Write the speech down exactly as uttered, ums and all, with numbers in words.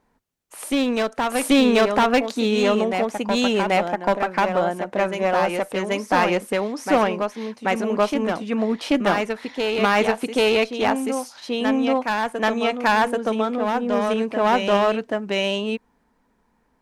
Sim, eu estava Sim, aqui, eu eu não estava aqui, eu consegui ir, não né, pra consegui ir, né, pra Copacabana pra ver ela se Copacabana pra ver ela apresentar, se ia ser um apresentar, ia sonho, ser um mas eu não sonho, gosto muito de mas eu não gosto muito multidão. de multidão. Mas eu fiquei aqui Mas eu fiquei aqui assistindo na minha assistindo casa, na minha tomando um casa, vinhozinho tomando que eu um adoro vinhozinho que eu também. adoro também.